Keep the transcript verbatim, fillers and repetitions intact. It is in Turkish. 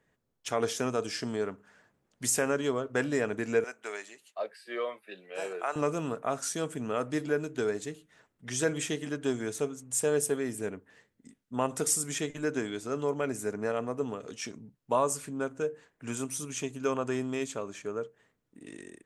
Çalıştığını da düşünmüyorum. Bir senaryo var. Belli yani birilerini dövecek. Aksiyon filmi, He, evet. Anladın mı? Aksiyon filmi. Birilerini dövecek. Güzel bir şekilde dövüyorsa seve seve izlerim. Mantıksız bir şekilde dövüyorsa da normal izlerim. Yani anladın mı? Çünkü bazı filmlerde lüzumsuz bir şekilde ona değinmeye çalışıyorlar.